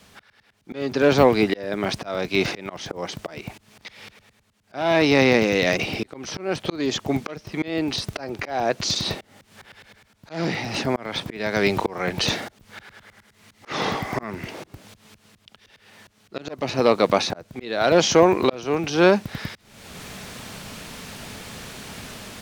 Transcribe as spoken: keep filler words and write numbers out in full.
mentre el Guillem estava aquí fent el seu espai. Ai, ai, ai, ai, ai. I com són estudis compartiments tancats... Ai, deixeu-me respirar que vinc corrents. Doncs ha passat el que ha passat. Mira, ara són les onze